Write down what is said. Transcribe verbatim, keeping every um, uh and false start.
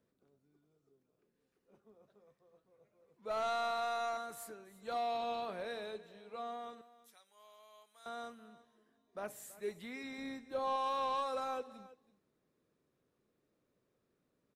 وصل یا هجران تماماً بستگی دارد